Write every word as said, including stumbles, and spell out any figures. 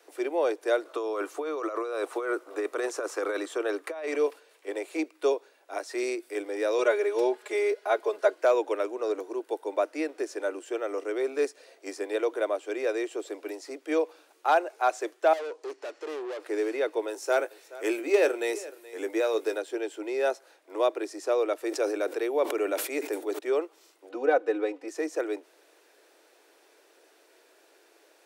Confirmó este alto el fuego. La rueda de, de prensa se realizó en El Cairo, en Egipto. Así el mediador agregó que ha contactado con algunos de los grupos combatientes en alusión a los rebeldes y señaló que la mayoría de ellos en principio han aceptado esta tregua que debería comenzar el viernes. El enviado de Naciones Unidas no ha precisado las fechas de la tregua, pero la fiesta en cuestión dura del veintiséis al veinte.